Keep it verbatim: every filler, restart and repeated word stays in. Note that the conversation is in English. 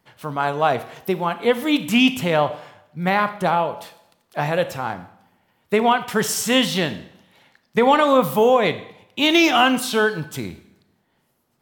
for my life. They want every detail mapped out ahead of time. They want precision. They want to avoid any uncertainty.